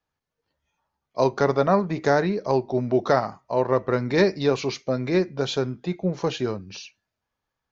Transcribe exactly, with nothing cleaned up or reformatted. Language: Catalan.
El cardenal vicari el convocà, el reprengué i el suspengué de sentir confessions.